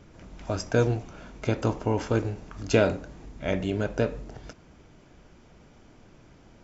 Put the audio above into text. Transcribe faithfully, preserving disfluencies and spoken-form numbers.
Fastum Ketoprofen Gel and Dimetapp